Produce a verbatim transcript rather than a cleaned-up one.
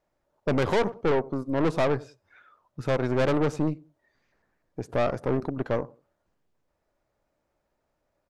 O mejor, pero pues no lo sabes. O sea, arriesgar algo así está, está bien complicado.